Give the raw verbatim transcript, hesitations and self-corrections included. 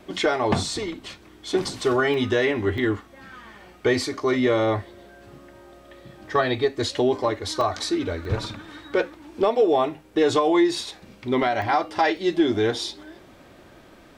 Channel seat, since it's a rainy day and we're here basically uh, trying to get this to look like a stock seat, I guess. But number one, there's always, no matter how tight you do this,